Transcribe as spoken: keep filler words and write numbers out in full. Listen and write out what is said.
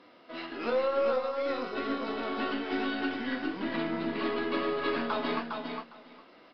Love you.